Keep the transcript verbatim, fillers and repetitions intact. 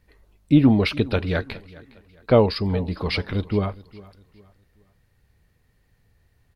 Hiru mosketariak, Kao Sumendiko sekretua.